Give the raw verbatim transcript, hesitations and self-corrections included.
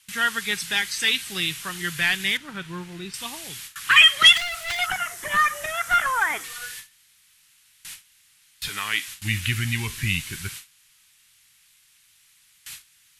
driver gets back safely from your bad neighborhood will release the hold. I literally live in a bad neighborhood! Tonight, we've given you a peek at the